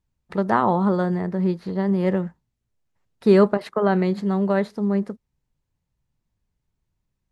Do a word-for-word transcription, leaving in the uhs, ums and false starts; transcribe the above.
da orla, né, do Rio de Janeiro, que eu particularmente não gosto muito.